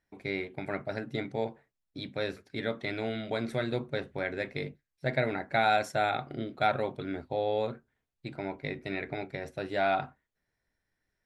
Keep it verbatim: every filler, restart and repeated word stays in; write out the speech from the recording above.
que conforme pasa el tiempo y pues ir obteniendo un buen sueldo, pues poder de que sacar una casa, un carro pues mejor y como que tener como que estas ya